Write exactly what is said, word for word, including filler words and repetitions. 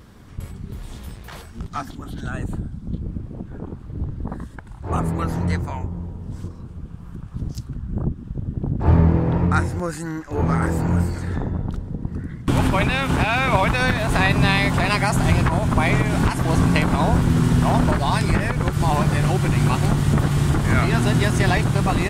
Masmussen live. Masmussen T V. Asmussen, Oberasmussen. So Freunde, äh, heute ist ein äh, kleiner Gast eingetaucht bei Asmussen T V. Ja, Daniel, dürfen wir heute ein Opening machen. Ja. Wir sind jetzt hier leicht präpariert.